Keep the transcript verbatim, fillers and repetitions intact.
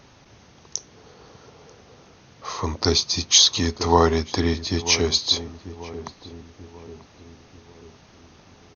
фантастические твари третья часть